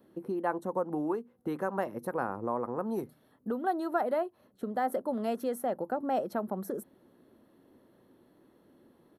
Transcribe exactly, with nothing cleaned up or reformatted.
Khi đang cho con bú ấy, thì các mẹ chắc là lo lắng lắm nhỉ? Đúng là như vậy đấy. Chúng ta sẽ cùng nghe chia sẻ của các mẹ trong phóng sự.